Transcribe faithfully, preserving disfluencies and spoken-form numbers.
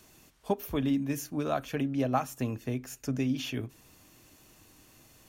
Hopefully this will actually be a lasting fix to the issue.